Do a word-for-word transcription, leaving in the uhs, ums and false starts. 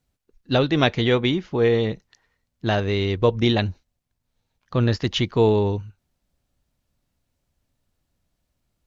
La última que yo vi fue la de Bob Dylan, con este chico.